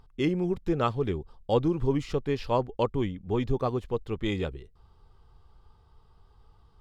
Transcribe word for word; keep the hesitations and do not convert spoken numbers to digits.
এই মুহূর্তে না হলেও অদূর ভবিষ্যতে সব অটোই বৈধ কাগজপত্র পেয়ে যাবে